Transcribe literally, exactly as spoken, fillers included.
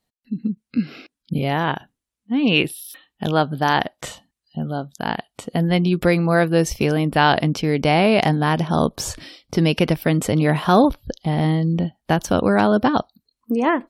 Yeah. Nice. I love that. I love that. And then you bring more of those feelings out into your day, and that helps to make a difference in your health. And that's what we're all about. Yeah.